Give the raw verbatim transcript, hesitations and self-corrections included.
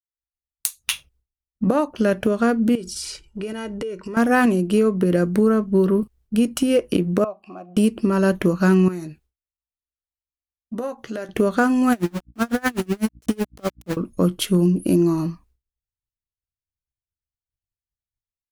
Bok latuke abic gin adek ma rangigi obedo aburu aburu gitye i bok madit ma latuke angwen. Bok latuke angwen ma rangine tye papul ocung i ngom.